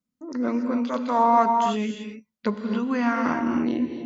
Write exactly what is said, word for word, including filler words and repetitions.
L'ho incontrato oggi, dopo due anni.